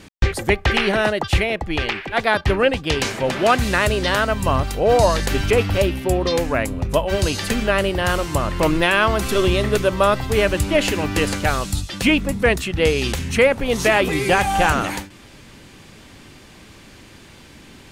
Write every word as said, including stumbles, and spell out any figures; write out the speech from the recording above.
Vic Behind a Champion. I got the Renegade for one ninety-nine a month, or the J K four-door Wrangler for only two ninety-nine a month. From now until the end of the month, we have additional discounts. Jeep Adventure Days, champion value dot com.